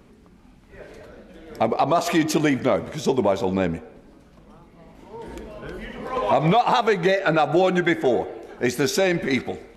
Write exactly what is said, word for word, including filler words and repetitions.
I'm, I'm asking you to leave now, because otherwise I'll name you. I'm not having it, and I've warned you before. It's the same people.